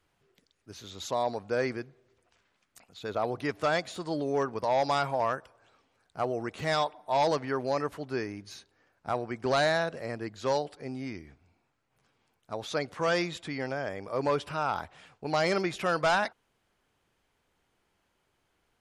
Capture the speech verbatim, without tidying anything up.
This is a Psalm of David. It says, I will give thanks to the Lord with all my heart. I will recount all of your wonderful deeds. I will be glad and exult in you. I will sing praise to your name, O Most High. When my enemies turn back,